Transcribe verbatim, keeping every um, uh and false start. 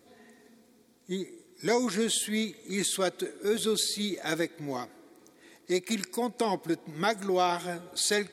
Là où je suis, ils soient eux aussi avec moi, et qu'ils contemplent ma gloire, celle